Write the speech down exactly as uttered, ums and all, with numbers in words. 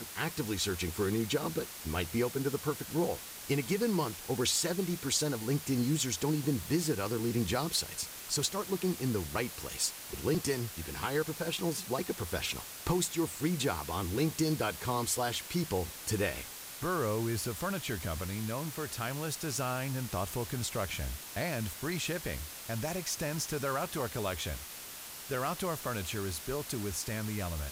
actively searching for a new job, but might be open to the perfect role. In a given month, over seventy percent of LinkedIn users don't even visit other leading job sites. So start looking in the right place. With LinkedIn, you can hire professionals like a professional. Post your free job on linkedin dot com slash people today. Burrow is a furniture company known for timeless design and thoughtful construction, and free shipping, and that extends to their outdoor collection. Their outdoor furniture is built to withstand the elements,